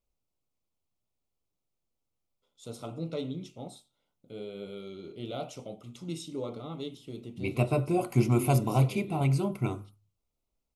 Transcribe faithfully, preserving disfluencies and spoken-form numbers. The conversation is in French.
Ça sera le bon timing, je pense. Euh, et là, tu remplis tous les silos à grains avec euh, tes pièces Mais de t'as pas peur que je me fasse braquer, par exemple?